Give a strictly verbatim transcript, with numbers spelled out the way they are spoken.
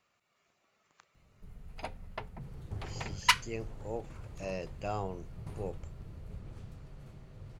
System of a Down Pop.